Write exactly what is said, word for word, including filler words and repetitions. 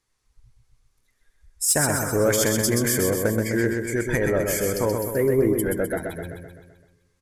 下颌神经舌分支支配了舌头非味觉的感觉。